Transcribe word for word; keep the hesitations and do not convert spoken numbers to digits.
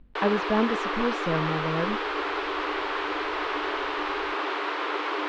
I was bound to suppose so, my lord.